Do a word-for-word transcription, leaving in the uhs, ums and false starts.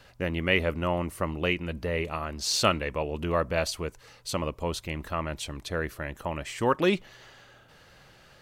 than you may have known from late in the day on Sunday. But we'll do our best with some of the post-game comments from Terry Francona shortly.